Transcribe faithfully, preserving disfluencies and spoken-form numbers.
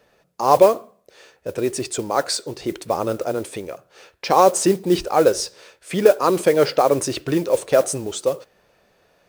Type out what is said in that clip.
Aber er dreht sich zu Max und hebt warnend einen Finger. Charts sind nicht alles. Viele Anfänger starren sich blind auf Kerzenmuster.